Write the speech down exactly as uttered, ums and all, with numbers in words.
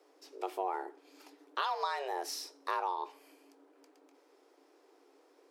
before. I don't mind this at all.